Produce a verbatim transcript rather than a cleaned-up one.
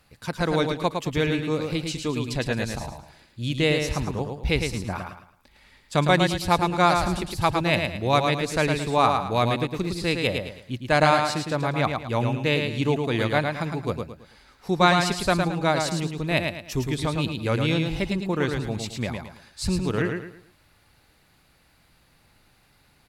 카타르 월드컵 조별리그 H조 이 차전에서 이 대 삼으로 패했습니다. 전반 이십사 분과 삼십사 분에 모하메드 살리수와 모하메드 쿠디스에게 잇따라 실점하며 영 대 이로 끌려간 한국은 후반 십삼 분과 십육 분에 조규성이 연이은 헤딩골을 성공시키며 승부를